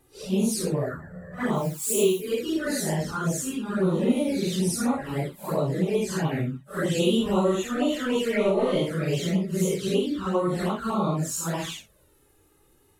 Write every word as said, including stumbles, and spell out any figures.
In-store. Now, save fifty percent on the Sleep Number limited edition smart bed for a limited time. For J D Power twenty twenty-three award information, visit j d power dot com slash